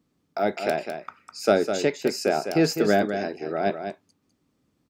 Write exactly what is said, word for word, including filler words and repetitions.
Okay, so, so check, check this out. out. Here's, Here's the ramp behavior, right? right?